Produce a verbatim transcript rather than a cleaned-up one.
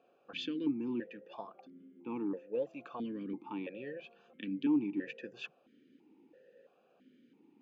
Marcella Miller DuPont, daughter of wealthy Colorado pioneers and donators to the school.